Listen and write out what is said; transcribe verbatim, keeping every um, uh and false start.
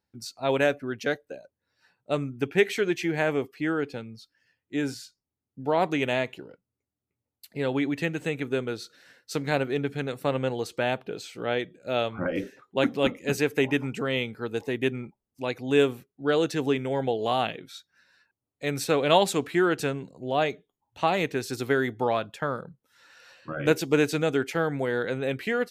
I would have to reject that. Um, the picture that you have of Puritans is broadly inaccurate. You know, we, we tend to think of them as some kind of independent fundamentalist Baptists, right? Um, right. Like like as if they didn't drink or that they didn't like live relatively normal lives. And so, and also Puritan, like pietist, is a very broad term. Right. That's but it's another term where, and, and Puritan